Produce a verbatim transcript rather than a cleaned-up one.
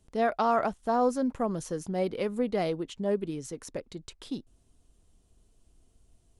There are a thousand promises made every day which nobody is expected to keep.